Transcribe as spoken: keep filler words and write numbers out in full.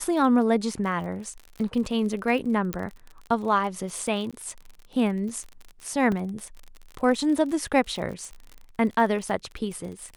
mostly on religious matters and contains a great number of lives of saints, hymns, sermons, portions of the scriptures, and other such pieces.